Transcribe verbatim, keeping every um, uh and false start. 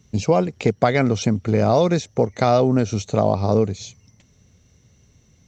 mensual que pagan los empleadores por cada uno de sus trabajadores.